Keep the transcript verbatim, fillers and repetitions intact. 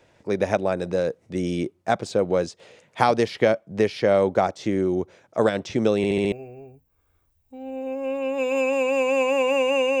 The headline of the the episode was how this sh- this show got to around two million.